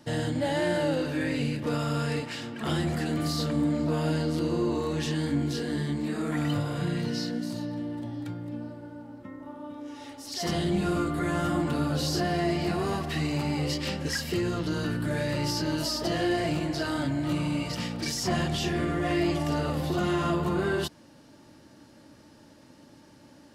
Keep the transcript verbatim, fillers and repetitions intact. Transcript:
And every bite, I'm consumed by illusions in your eyes. Stand your ground or say your piece. This field of grace sustains our knees to saturate the flowers.